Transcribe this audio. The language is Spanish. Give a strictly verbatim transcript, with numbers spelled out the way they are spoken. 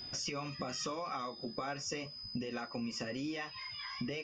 pasó a ocuparse de la comisaría de